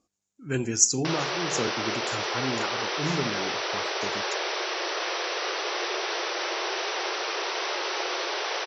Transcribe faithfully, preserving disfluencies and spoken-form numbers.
Wenn wir es so machen, sollten wir die Kampagne aber umbenennen nach David.